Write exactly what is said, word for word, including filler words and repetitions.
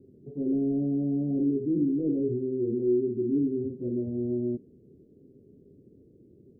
فلا مضل له ومن يضلل فلا